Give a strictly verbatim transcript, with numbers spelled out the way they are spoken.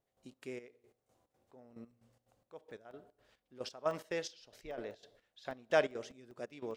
y que con Cospedal los avances sociales, sanitarios y educativos